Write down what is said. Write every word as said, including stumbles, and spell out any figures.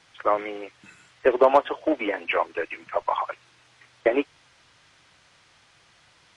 اسلامی اقدامات خوبی انجام دادیم تا به حال. یعنی